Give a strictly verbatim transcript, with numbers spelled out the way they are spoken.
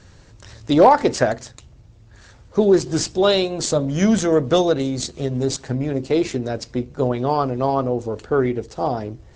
The architect, who is displaying some user abilities in this communication that's be going on and on over a period of time,